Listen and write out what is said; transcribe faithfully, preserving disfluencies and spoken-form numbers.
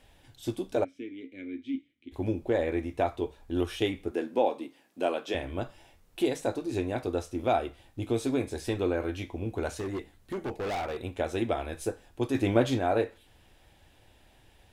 Su tutta la serie R G, che comunque ha ereditato lo shape del body dalla Gem, che è stato disegnato da Steve Vai. Di conseguenza, essendo la R G comunque la serie più popolare in casa Ibanez, potete immaginare